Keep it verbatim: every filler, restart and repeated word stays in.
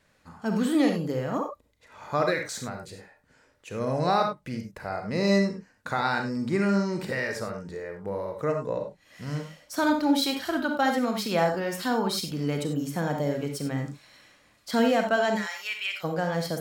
아, 무슨 약인데요? 혈액순환제, 종합 비타민, 간 기능 개선제 뭐 그런 거. 응? 서너 통씩 하루도 빠짐없이 약을 사오시길래 좀 이상하다 여겼지만 저희 아빠가 나이에 비해 건강하셔서